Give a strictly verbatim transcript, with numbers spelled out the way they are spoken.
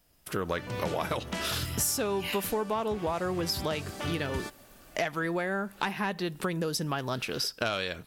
after like a while. So before bottled water was like, you know, everywhere, I had to bring those in my lunches. Oh yeah.